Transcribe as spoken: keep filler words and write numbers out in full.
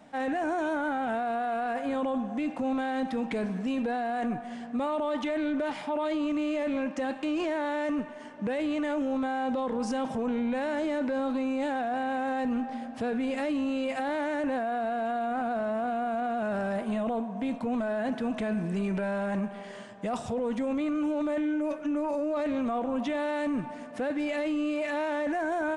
آلاء ربكما تكذبان مرج البحرين يلتقيان بينهما برزخ لا يبغيان فبأي آلاء ربكما تكذبان يخرج منهما اللؤلؤ والمرجان فبأي آلاء